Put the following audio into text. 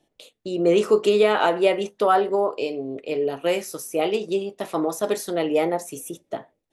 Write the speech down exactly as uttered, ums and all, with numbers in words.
y me dijo que ella había visto algo en, en las redes sociales y es esta famosa personalidad narcisista.